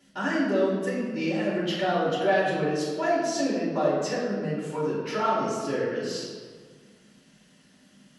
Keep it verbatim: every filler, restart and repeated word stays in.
I don't think the average college graduate is quite suited by temperament for the trolley service.